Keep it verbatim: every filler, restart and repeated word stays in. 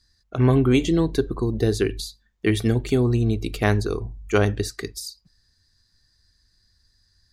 Among regional typical desserts, there is Nocciolini di Canzo, dry biscuits.